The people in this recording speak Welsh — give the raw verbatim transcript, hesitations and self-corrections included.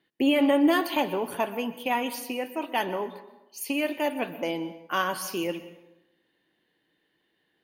Bu yn ynad heddwch ar feinciau Sir Forgannwg, Sir Gaerfyrddin a Sir